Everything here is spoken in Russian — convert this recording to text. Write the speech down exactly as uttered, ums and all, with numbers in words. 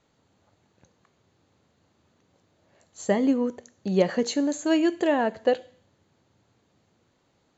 салют я хочу на свою трактор